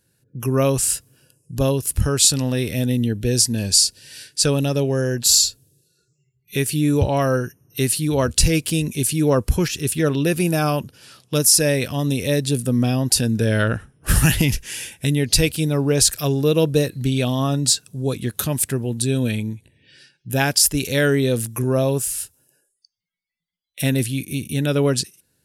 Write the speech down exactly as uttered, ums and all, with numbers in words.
growth, both personally and in your business. So in other words, if you are if you are taking if you are push if you're living out, let's say on the edge of the mountain there, right, and you're taking a risk a little bit beyond what you're comfortable doing, that's the area of growth. And if you, in other words,